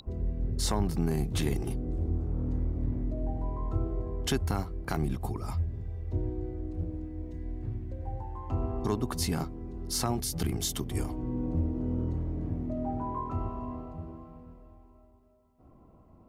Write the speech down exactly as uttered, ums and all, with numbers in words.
Sądny dzień. Czyta Kamil Kula. Produkcja Soundstream Studio.